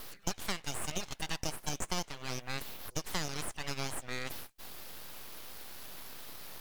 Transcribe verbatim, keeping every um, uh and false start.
リキさんと一緒にお届けしていきたいと思います。リキさんよろしくお願いします。